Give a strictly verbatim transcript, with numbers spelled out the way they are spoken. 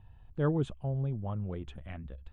There was only one way to end it.